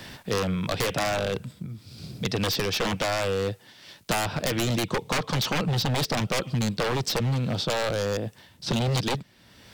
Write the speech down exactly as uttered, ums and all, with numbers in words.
Øhm, og her der, i den her situation, der, øh, der er vi egentlig i godt kontrol, men så mister han bolden i en dårlig tæmning, og så, øh, så ligner det lidt